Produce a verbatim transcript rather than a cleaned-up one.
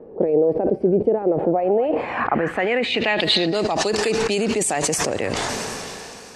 Украину о статусе ветеранов войны оппозиционеры считают очередной попыткой переписать историю.